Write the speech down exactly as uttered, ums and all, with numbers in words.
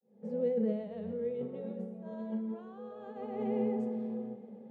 with every new sunrise.